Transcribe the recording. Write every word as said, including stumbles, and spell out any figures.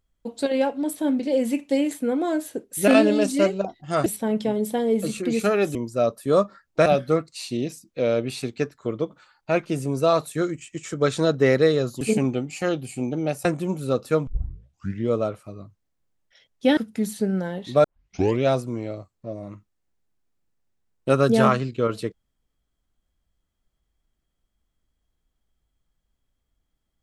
Doktora yapmasan bile ezik değilsin ama s- senin Yani iyice mesela ha sanki yani sen ezik Ş- şöyle de birisin. imza atıyor. Ben dört kişiyiz. Ee, bir şirket kurduk. Herkes imza atıyor. Üç, üçü başına D R yazıyor. Düşündüm. Şöyle düşündüm. Mesela dümdüz atıyorum. Gülüyorlar falan. Ya gülsünler. Bak doğru yazmıyor falan. Ya da Ya cahil görecek.